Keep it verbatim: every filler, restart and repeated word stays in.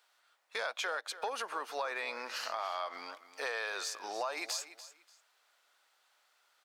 Yeah, sure. Exposure-proof lighting um, is light